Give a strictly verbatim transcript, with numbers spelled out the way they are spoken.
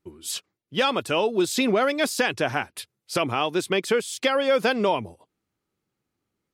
Yamato was seen wearing a Santa hat. Somehow this makes her scarier than normal.